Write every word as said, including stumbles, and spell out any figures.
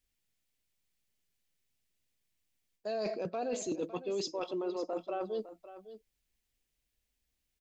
É, é parecida, porque o esporte é mais voltado para a aventura.